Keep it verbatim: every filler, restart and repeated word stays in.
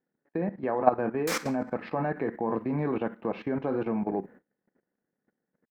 Hi haurà d'haver una persona que coordini les actuacions a desenvolupar.